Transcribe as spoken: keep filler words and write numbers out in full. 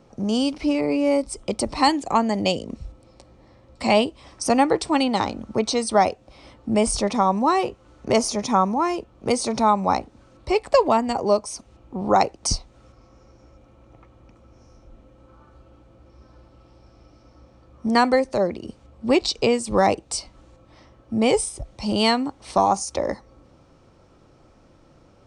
need periods? It depends on the name. Okay, so number twenty-nine, which is right? Mister Tom White, Mister Tom White, Mister Tom White. Pick the one that looks right. Number thirty, which is right? Miss Pam Foster.